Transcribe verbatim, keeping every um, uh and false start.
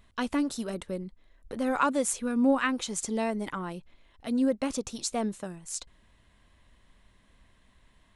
"I thank you, Edwin, but there are others who are more anxious to learn than I, and you had better teach them first."